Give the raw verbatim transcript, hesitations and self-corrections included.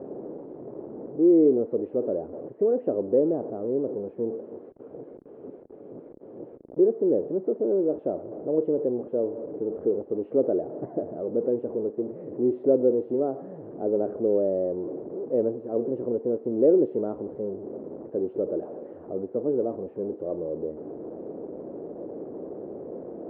בלי לנסות לשלוט עליה. שימו לב שהרבה מהפעמים אתם נושמים בלי לשים לב, תנסו לשים לב לזה עכשיו, למרות שאם אתם עכשיו תתחילו לנסות לשלוט עליה. הרבה פעמים שאנחנו נוסעים לשלוט בנשימה, אז אנחנו, הרבה פעמים שאנחנו נוסעים לשים לב לנשימה, אנחנו צריכים קצת לשלוט עליה. אבל בסופו של דבר אנחנו נושמים בצורה מאוד